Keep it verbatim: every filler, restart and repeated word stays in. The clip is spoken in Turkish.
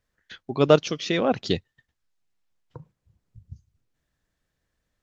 O kadar çok şey var ki.